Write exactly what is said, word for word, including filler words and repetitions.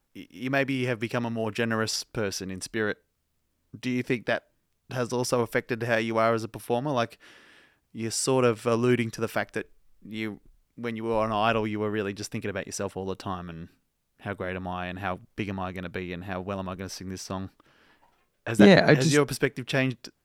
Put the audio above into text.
you maybe have become a more generous person in spirit. Do you think that has also affected how you are as a performer? Like, you're sort of alluding to the fact that you, when you were on Idol, you were really just thinking about yourself all the time and how great am I and how big am I going to be and how well am I going to sing this song? Has that, yeah, I has just, your perspective changed